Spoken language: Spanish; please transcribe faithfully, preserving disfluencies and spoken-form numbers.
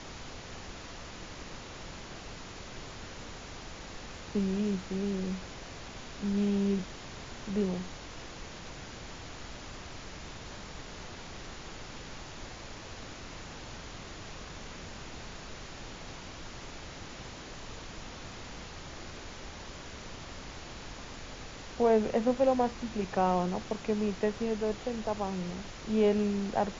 Sí, sí. Y dime. Pues eso fue lo más complicado, ¿no? Porque mi tesis es de ochenta páginas y el